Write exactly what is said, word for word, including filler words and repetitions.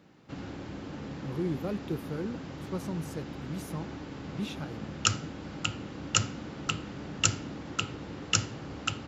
Rue Waldteufel, soixante-sept, huit cents Bischheim